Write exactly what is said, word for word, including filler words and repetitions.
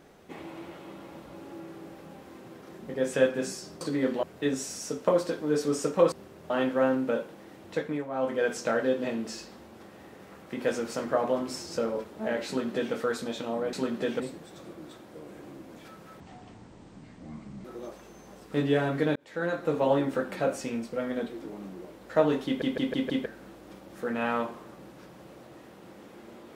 Like I said, this to be a blind is supposed to. This was supposed to be a blind run, but it took me a while to get it started, and because of some problems, so I actually did the first mission already. Actually did the. And yeah, I'm gonna turn up the volume for cutscenes, but I'm gonna probably keep keep keep keep keep it for now.